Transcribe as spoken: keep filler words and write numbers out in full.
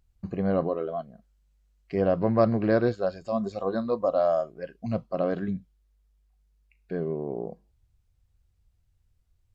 primero por Alemania, que las bombas nucleares las estaban desarrollando para, Ber- una, para Berlín, pero